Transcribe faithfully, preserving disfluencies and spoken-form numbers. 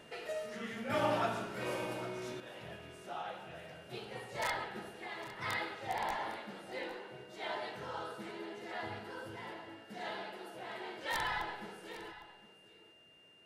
Do you know how to go? Lay it beside there. Because jellicles can and jellicles do. Jellicles do, jellicles can, jellicles can and jellicles do.